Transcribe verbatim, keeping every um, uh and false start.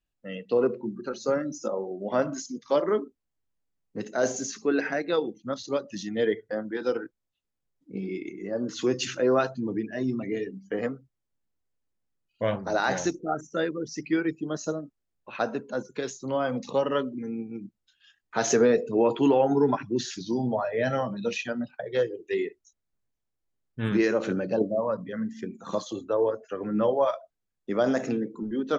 يعني طالب كمبيوتر ساينس او مهندس متخرج متأسس في كل حاجة، وفي نفس الوقت جينيريك، فاهم؟ بيقدر ي- يعمل سويتش في اي وقت ما بين اي مجال، فاهم؟ على فاهمك عكس اه. بتاع السايبر سيكيورتي مثلا، وحد بتاع الذكاء الصناعي متخرج من حاسبات، هو طول عمره محبوس في زون معينة، وما بيقدرش يعمل حاجة غير ديت. امم. بيقرا في المجال دوت، بيعمل في التخصص دوت، رغم ان هو يبان لك ان الكمبيوتر